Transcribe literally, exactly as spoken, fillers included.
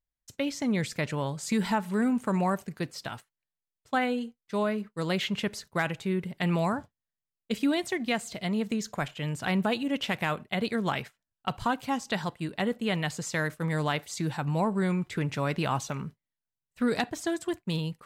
Space in your schedule so you have room for more of the good stuff. Play, joy, relationships, gratitude, and more? If you answered yes to any of these questions, I invite you to check out Edit Your Life, a podcast to help you edit the unnecessary from your life so you have more room to enjoy the awesome. Through episodes with me,